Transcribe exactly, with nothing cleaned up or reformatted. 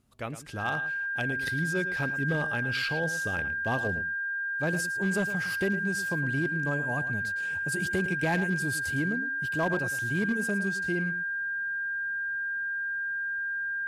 Ganz klar, eine Krise kann immer eine Chance sein. Warum? Weil es unser Verständnis vom Leben neu ordnet. Also ich denke gerne in Systemen. Ich glaube, das Leben ist ein System.